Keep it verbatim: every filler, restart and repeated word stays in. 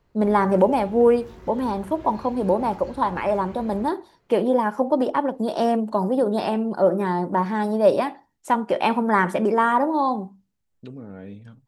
Mình làm thì bố mẹ vui, bố mẹ hạnh phúc, còn không thì bố mẹ cũng thoải mái để làm cho mình á, kiểu như là không có bị áp lực như em. Còn ví dụ như em ở nhà bà hai như vậy á, xong kiểu em không làm sẽ bị la đúng không? Đúng rồi,